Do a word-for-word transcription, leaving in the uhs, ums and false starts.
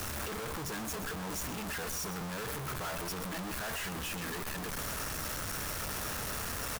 It represents and promotes the interests of American providers of manufacturing machinery and equipment.